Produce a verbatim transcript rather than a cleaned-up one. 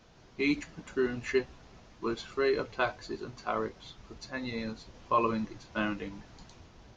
Each patroonship was free of taxes and tariffs for ten years following its founding.